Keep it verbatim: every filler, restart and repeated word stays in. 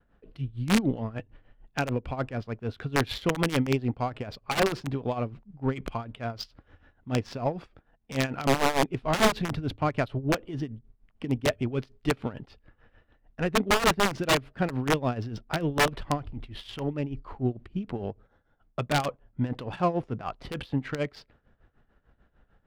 do you want out of a podcast like this? Because there's so many amazing podcasts. I listen to a lot of great podcasts myself, and I'm wondering, if I'm listening to this podcast, what is it going to get me? What's different? And I think one of the things that I've kind of realized is I love talking to so many cool people about mental health, about tips and tricks.